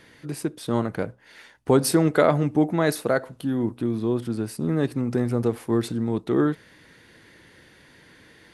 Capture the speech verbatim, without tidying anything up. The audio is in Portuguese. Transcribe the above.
Decepciona, cara. Pode ser um carro um pouco mais fraco que, o, que os outros, assim, né? Que não tem tanta força de motor.